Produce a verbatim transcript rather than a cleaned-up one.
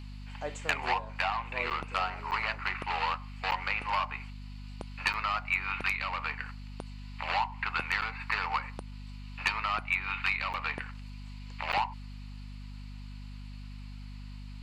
I turned and walk down to your assigned re-entry floor or main lobby. Do not use the elevator. Walk to the nearest stairway. Do not use the elevator. Walk.